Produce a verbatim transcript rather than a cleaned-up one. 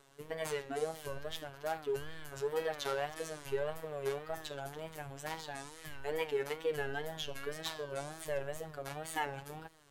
Az újdoncsal elhelyezett kialakuló jó kapcsolat létrehozásán vendégérdeképpen nagyon sok közös programot szervezünk, ahol számítunk